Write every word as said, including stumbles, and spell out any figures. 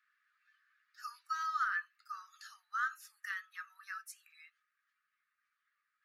土瓜灣港桃灣附近有無幼稚園？